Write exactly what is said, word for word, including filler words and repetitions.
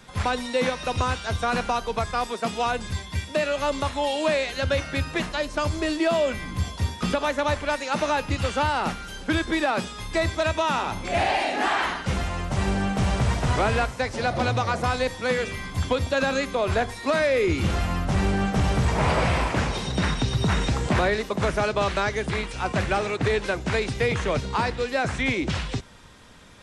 Monday of the month at sana bago matapos ang buwan, meron kang mag-uwi na may pipit na isang milyon. Sabay-sabay po natin abangan dito sa Pilipinas. Game pa na ba? Game na! Malaktek sila pala makasali. Players, punta na rito. Let's play! Mahilig magbasa ng mga magazines at naglalaro din ng PlayStation. Idol niya si